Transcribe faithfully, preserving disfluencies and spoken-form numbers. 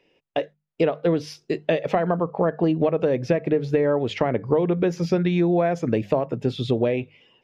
I, you know, there was, if I remember correctly, one of the executives there was trying to grow the business in the U S, and they thought that this was a way